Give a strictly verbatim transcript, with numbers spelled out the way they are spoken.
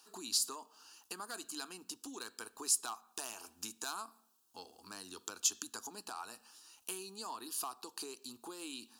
acquisto e magari ti lamenti pure per questa perdita, o meglio percepita come tale, e ignori il fatto che in quei